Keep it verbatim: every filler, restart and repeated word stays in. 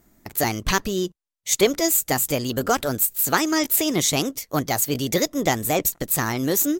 Fragt sein Papi: Stimmt es, dass der liebe Gott uns zweimal Zähne schenkt und dass wir die dritten dann selbst bezahlen müssen?